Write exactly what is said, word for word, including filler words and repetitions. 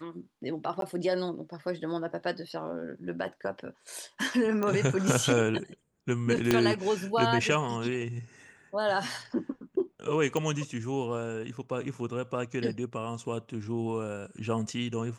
Mais bon, parfois, il faut dire non. Donc, parfois, je demande à papa de faire euh, le bad cop, le mauvais policier, le, le, de faire la le, grosse le voix, méchant, d'expliquer. oui. Voilà. Oui, comme on dit toujours, euh, il faut pas, il faudrait pas que les deux parents soient toujours euh, gentils. Donc, il